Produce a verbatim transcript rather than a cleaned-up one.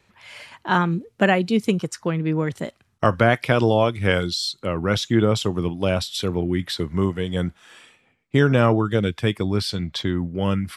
Um, but I do think it's going to be worth it. Our back catalog has uh, rescued us over the last several weeks of moving. And here now we're going to take a listen to one